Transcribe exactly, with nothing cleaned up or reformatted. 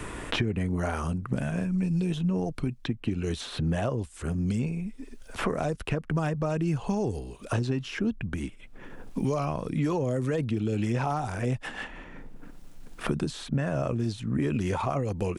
Turning round, I mean, there's no particular smell from me, for I've kept my body whole, as it should be, while you're regularly high. For the smell is really horrible